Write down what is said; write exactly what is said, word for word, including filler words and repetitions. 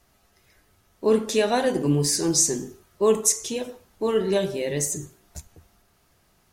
Ur kkiɣ ara deg umussu-nsen, ur ttekkiɣ, ur lliɣ gar-asen.